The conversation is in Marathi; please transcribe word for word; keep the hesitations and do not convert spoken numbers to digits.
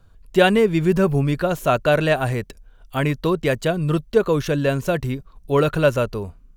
त्याने विविध भूमिका साकारल्या आहेत आणि तो त्याच्या नृत्यकौशल्यांसाठी ओळखला जातो.